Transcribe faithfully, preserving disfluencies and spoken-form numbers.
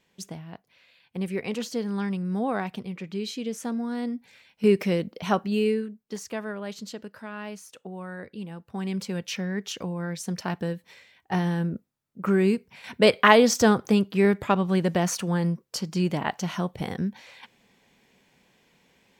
that. And if you're interested in learning more, I can introduce you to someone who could help you discover a relationship with Christ, or, you know, point him to a church or some type of um, group. But I just don't think you're probably the best one to do that, to help him.